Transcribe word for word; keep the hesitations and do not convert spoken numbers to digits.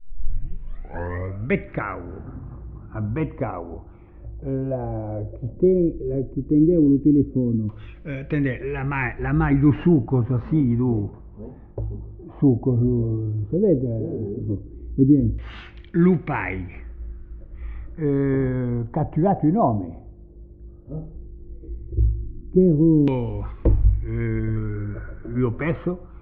bête cao, a bête cao. La che tengevo il telefono, eh, tende, la mai, la mai do succo così, do succo, si vede? E bien, lupai, eh, catturato il nome, che ho, eh, l'ho perso.